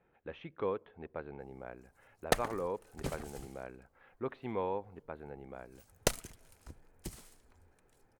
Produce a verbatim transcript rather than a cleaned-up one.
La chicotte n'est pas un animal. La varlope n'est pas un animal. L'oxymore n'est pas un animal.